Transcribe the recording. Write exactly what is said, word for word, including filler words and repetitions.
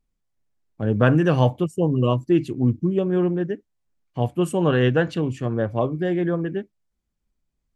Hani ben dedi hafta sonları hafta içi uyku uyuyamıyorum dedi. Hafta sonları evden çalışıyorum ve fabrikaya geliyorum dedi.